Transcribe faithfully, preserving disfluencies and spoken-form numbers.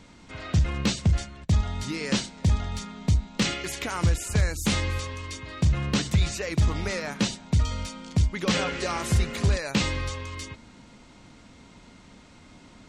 Yeah, it's Common Sense with D J Premier. We gon' help y'all see clear.